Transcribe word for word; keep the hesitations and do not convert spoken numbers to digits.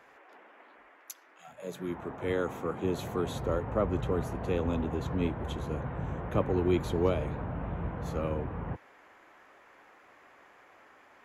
as we prepare for his first start, probably towards the tail end of this meet, which is a couple of weeks away. So